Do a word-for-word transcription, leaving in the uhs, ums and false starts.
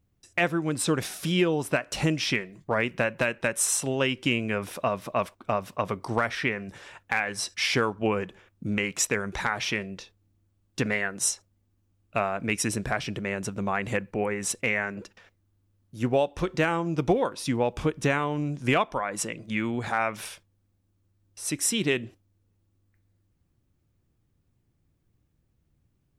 everyone sort of feels that tension, right? That that that slaking of of of of, of aggression as Sherwood makes their impassioned demands, uh, makes his impassioned demands of the Minehead boys, and you all put down the Boars. You all put down the uprising. You have succeeded.